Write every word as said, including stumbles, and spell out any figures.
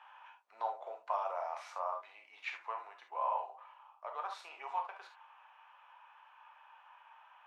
não comparar, sabe? E tipo, é muito igual. Agora sim, eu vou até pesquisar.